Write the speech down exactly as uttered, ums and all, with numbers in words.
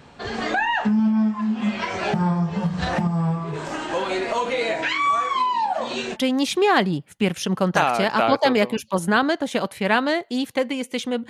Czyli nieśmiali w pierwszym kontakcie, tak, a tak, potem to, to... jak już poznamy, to się otwieramy i wtedy jesteśmy